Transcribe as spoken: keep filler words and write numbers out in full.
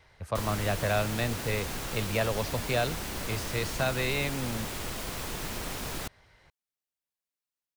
de forma unilateralmente el diálogo social es esa de